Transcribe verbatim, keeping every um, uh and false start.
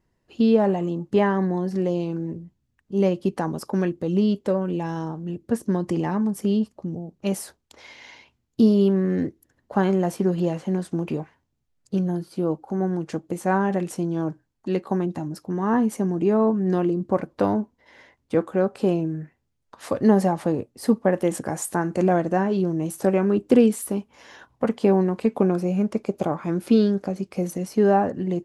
y a la limpiamos, le, le quitamos como el pelito, la pues motilamos, sí, como eso. Y mm, cuando en la cirugía se nos murió y nos dio como mucho pesar al señor. Le comentamos como, ay, se murió, no le importó. Yo creo que mm, fue, no, o sea, fue súper desgastante, la verdad, y una historia muy triste, porque uno que conoce gente que trabaja en fincas y que es de ciudad, le